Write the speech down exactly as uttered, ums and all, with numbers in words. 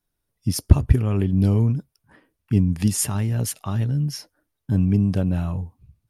He is popularly known in Visayas Islands and Mindanao.